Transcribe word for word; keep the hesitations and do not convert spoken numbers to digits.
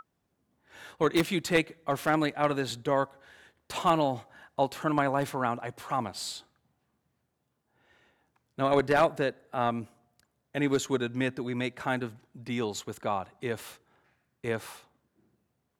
Lord, if you take our family out of this dark tunnel, I'll turn my life around, I promise. Now, I would doubt that um, any of us would admit that we make kind of deals with God. If, if,